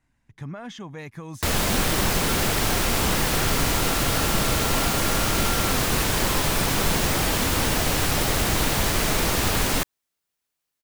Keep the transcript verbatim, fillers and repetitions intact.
Commercial vehicles.